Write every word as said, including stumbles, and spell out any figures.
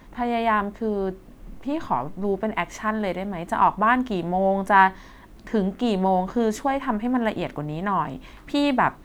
พยายามคือพี่ขอรู้เป็นแอคชั่นเลยได้ไหมจะออกบ้านกี่โมงจะถึงกี่โมงคือช่วยทำให้มันละเอียดกว่านี้หน่อยพี่แบบ